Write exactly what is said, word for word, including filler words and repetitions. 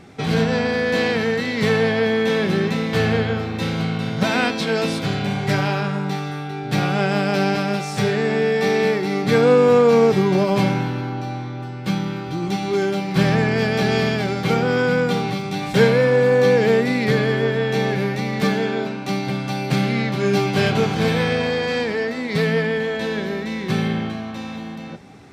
Hey, yeah, yeah. I trust in God, my Savior, the one who will never fail. He will never fail.